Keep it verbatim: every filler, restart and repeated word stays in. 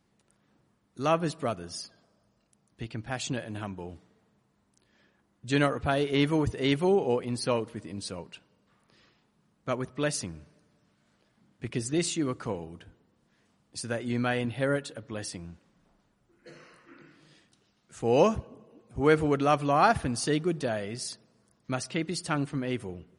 Love as brothers. Be compassionate and humble. Do not repay evil with evil or insult with insult, but with blessing, because this you were called, so that you may inherit a blessing. For whoever would love life and see good days must keep his tongue from evil